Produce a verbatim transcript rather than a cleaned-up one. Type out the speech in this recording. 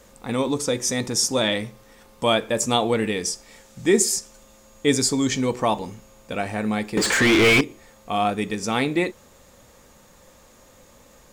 I know it looks like Santa's sleigh, but that's not what it is. This is a solution to a problem that I had my kids create. Uh, they designed it.